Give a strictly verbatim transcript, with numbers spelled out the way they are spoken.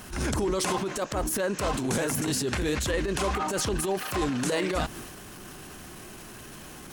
Cooler Spruch mit der Plazenta, du hässliche Bitch. Ey, den Joke gibt es schon so viel länger.